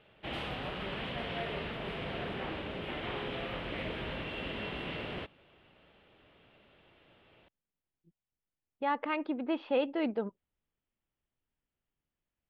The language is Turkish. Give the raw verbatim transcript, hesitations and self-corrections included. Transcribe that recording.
Ya kanki bir de şey duydum.